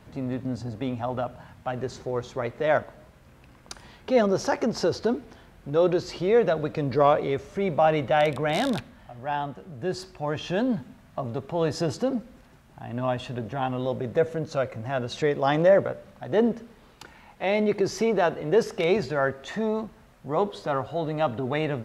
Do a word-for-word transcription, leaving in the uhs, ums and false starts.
newtons is being held up by this force right there. Okay, on the second system, notice here that we can draw a free body diagram around this portion of the pulley system. I know I should have drawn a little bit different so I can have a straight line there, but I didn't. And you can see that in this case, there are two ropes that are holding up the weight of